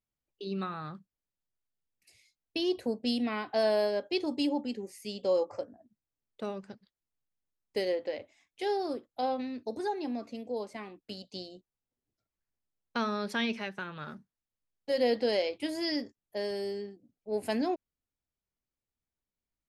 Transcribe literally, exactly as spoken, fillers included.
B 吗？B to B 吗？呃，B to B 或 B to C 都有可能，都有可能。对对对，就嗯，我不知道你有没有听过像 B D，嗯、呃商业开发吗？对对对，就是呃，我反正